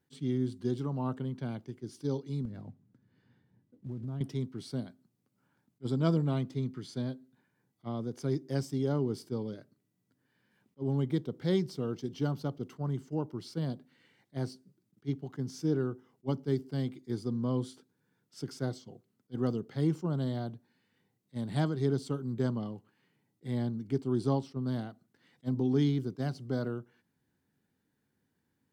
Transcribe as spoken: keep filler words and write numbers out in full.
used digital marketing tactic is still email with nineteen percent. There's another nineteen percent uh, that say S E O is still it. But when we get to paid search, it jumps up to twenty-four percent as people consider what they think is the most successful. They'd rather pay for an ad and have it hit a certain demo and get the results from that and believe that that's better